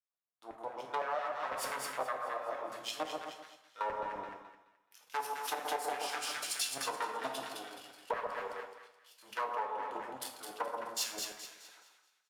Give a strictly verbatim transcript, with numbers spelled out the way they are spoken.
Donc en général, c'est pas intelligent. Quels sont les choses destinées dans un monde qui te garde de route, qui te garde motivé?